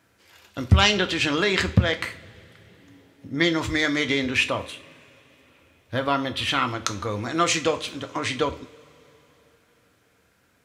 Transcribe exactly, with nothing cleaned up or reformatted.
Een plein, dat is een lege plek, min of meer midden in de stad. He, waar men tezamen kan komen. En als je dat, als je dat